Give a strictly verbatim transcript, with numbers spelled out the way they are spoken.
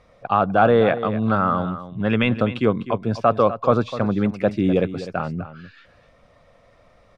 a dare una, un elemento, anch'io ho pensato a cosa ci siamo dimenticati di dire quest'anno.